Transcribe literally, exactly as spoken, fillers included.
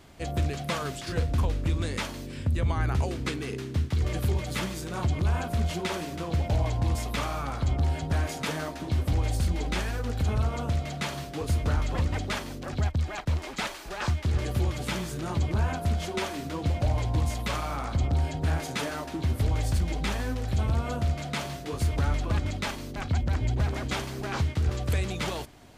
Infinite verbs drip copulent. Your mind, I open it. And for this reason, I'm alive for joy. You know my art will survive. Pass it down through the voice to America. What's a rapper? And for this reason, I'm alive for joy. You know my art will survive. Pass it down through the voice to America. What's a rapper? Fanny Wealth.